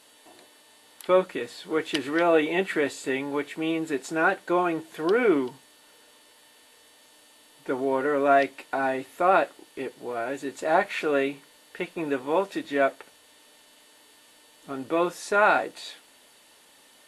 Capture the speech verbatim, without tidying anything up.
focus, which is really interesting, which means it's not going through the water like I thought it was. It's actually picking the voltage up on both sides.